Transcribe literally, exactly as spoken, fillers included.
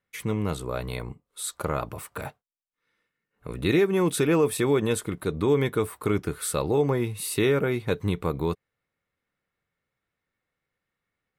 названием Скрабовка. В деревне уцелело всего несколько домиков, крытых соломой, серой от непогод.